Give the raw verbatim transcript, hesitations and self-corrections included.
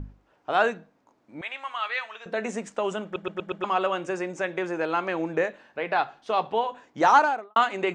அதாவது மினிமமாவே உங்களுக்கு thirty six thousand allowances incentives இது எல்லாமே உண்டு ரைட்டா. ஸோ அப்போ யாரெல்லாம் இந்த